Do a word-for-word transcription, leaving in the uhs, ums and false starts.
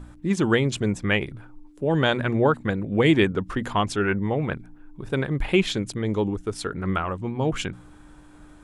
These arrangements made, foremen and workmen waited the preconcerted moment with an impatience mingled with a certain amount of emotion.